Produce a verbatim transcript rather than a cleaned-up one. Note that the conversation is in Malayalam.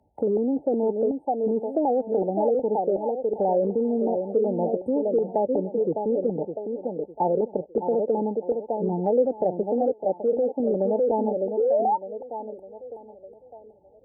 ക്ലീനിങ് സമയത്ത് മിസ്സായ സ്ഥലങ്ങളെക്കുറിച്ച് ക്ലയന്റിൽ നിന്ന് ചില നെഗറ്റീവ് ഫീഡ്ബാക്ക് എനിക്ക് കിട്ടിയിട്ടുണ്ട്. അവരെ തൃപ്തിപ്പെടുത്താനും ഞങ്ങളുടെ പ്രൊഫഷണൽ റെപ്യൂട്ടേഷൻ നിലനിർത്താനും